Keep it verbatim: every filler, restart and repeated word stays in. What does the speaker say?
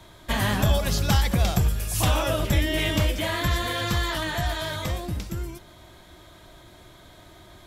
Notice like a hurricane.